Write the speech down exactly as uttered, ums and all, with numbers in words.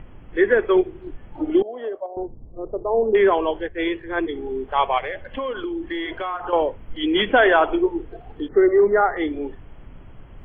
လေးဆယ်သုံးလူဦးရေပေါင်းတစ်သောင်းလေးထောင်လောက်ကစာရင်းစခန်းတွေကိုထားပါတယ်အချို့လူတွေကတော့ဒီနိစ္စရာသူတို့ဒီဆွေမျိုးများအိမ်ကို